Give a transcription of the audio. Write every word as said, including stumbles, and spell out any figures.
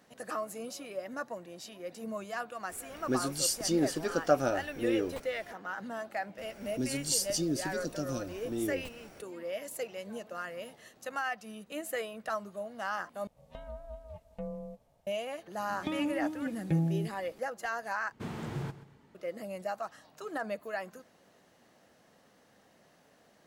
The council she and Mapontin she a Timo out of my same about say to the say Lenitare, Chamadi, insane town to go now. Eh, la bigger at Tuna be Harry, Yachaga. Then hanging out, Tuna Mekuran to